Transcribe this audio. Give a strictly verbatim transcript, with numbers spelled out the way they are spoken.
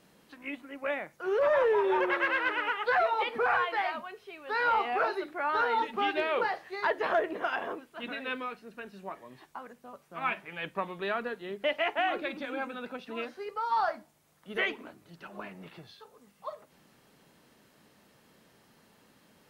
It's usually where? Ooh! She didn't find out when she was there. I was surprised. Do you know? I don't know. I'm sorry. Do you think they're Marks and Spencer's white ones? I would have thought so. I think they probably are, don't you? Okay, Jet, we have another question here. See mine. You don't, you don't wear knickers.